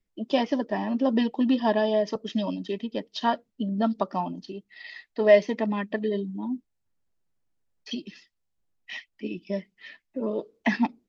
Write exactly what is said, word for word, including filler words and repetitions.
कैसे बताया, मतलब बिल्कुल भी हरा या ऐसा कुछ नहीं होना चाहिए, ठीक है, अच्छा एकदम पका होना चाहिए। तो वैसे टमाटर ले लेना। ठीक। ठीक है। तो